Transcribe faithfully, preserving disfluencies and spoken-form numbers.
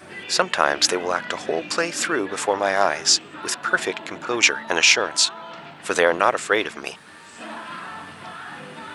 Sometimes they will act a whole play through before my eyes, with perfect composure and assurance, for they are not afraid of me.